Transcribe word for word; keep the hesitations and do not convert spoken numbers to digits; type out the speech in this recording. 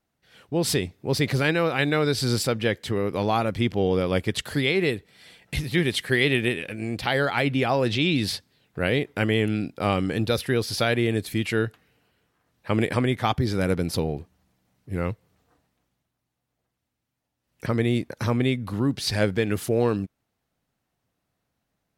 We'll see. We'll see. Because I know I know this is a subject to a, a lot of people that like it's created, dude, it's created entire ideologies, right? I mean, um, industrial society in its future. How many how many copies of that have been sold? You know? How many how many groups have been formed